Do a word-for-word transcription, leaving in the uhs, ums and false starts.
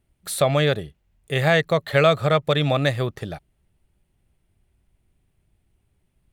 ସମୟରେ, ଏହା ଏକ ଖେଳଘର ପରି ମନେ ହେଉଥିଲା ।